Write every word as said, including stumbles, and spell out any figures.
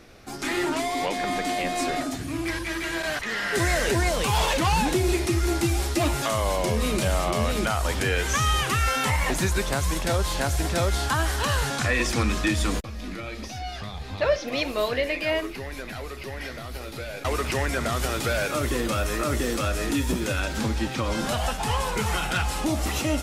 Welcome to cancer. Really? Really? Oh no, not like this. Is this the casting couch? Casting couch? Uh, I just want to do some fucking drugs. That was me moaning again? I would have joined them out on his bed. I would have joined them out on his bed. Okay, buddy. Okay, buddy. You do that, Monkey Kong. Oh, shit.